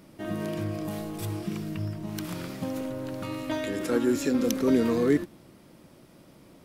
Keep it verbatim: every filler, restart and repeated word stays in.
¿Qué le estaba yo diciendo a Antonio? ¿No lo vi?